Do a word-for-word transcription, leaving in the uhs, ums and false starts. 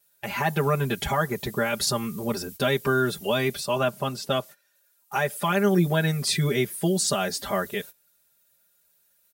I had to run into Target to grab some, what is it, diapers, wipes, all that fun stuff. I finally went into a full-size Target.